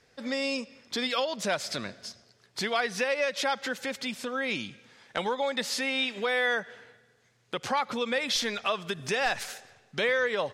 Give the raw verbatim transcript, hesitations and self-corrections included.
With me to the Old Testament, to Isaiah chapter fifty-three, and we're going to see where the proclamation of the death, burial,